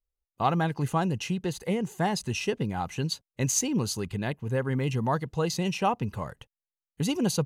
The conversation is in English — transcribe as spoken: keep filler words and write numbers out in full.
Automatically find the cheapest and fastest shipping options and seamlessly connect with every major marketplace and shopping cart. There's even a